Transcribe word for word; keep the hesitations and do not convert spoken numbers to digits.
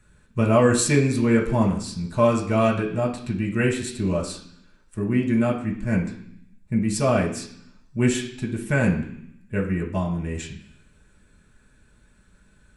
But our sins weigh upon us and cause God not to be gracious to us, for we do not repent, and besides, wish to defend every abomination.